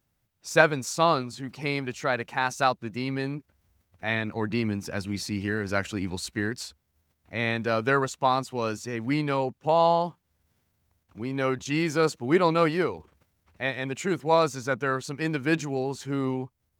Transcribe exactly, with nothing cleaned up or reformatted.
seven sons who came to try to cast out the demon, and or demons, as we see here, is actually evil spirits. And uh, their response was, hey, we know Paul, we know Jesus, but we don't know you. And, and the truth was is that there were some individuals who